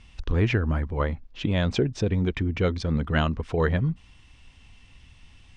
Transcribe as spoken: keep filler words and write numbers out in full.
"With pleasure, my boy," she answered, setting the two jugs on the ground before him.